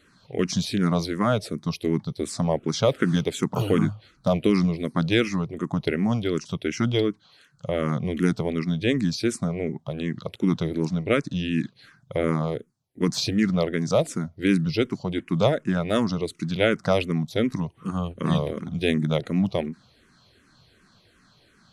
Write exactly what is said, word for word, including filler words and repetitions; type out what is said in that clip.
очень сильно развивается, то, что вот эта сама площадка, где это все проходит, uh-huh. там тоже нужно поддерживать, ну, какой-то ремонт делать, что-то еще делать. Uh, ну, для этого нужны деньги, естественно, ну, они откуда-то их должны брать, и uh, вот Всемирная организация, весь бюджет уходит туда, и она уже распределяет каждому центру uh-huh. uh, деньги, да, кому там